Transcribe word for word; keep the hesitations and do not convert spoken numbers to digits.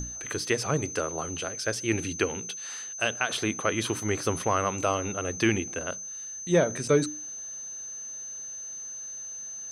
because, yes, I need that lounge access, even if you don't. And actually quite useful for me because I'm flying up and down and I do need that. Yeah, because those